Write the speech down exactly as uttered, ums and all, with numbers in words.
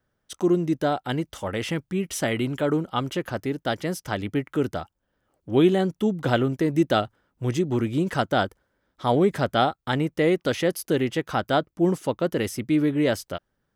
करून दिता आनी थोडेशें पीठ सायडीन काडून आमचे खातीर ताचेंच थालीपीठ करता. वयल्यान तूप घालून तें दिता, म्हजीं भुरगींय खातात, हांवूय खातां आनी तेय तशेच तरेचे खातात पूण फकत रेसिपी वेगळी आसता.